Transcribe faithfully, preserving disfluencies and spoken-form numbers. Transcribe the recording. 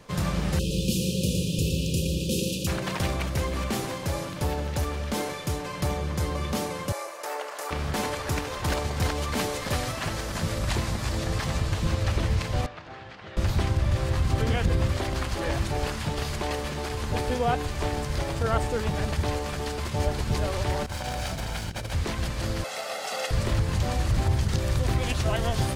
Left for us thirty minutes. We'll finish my run.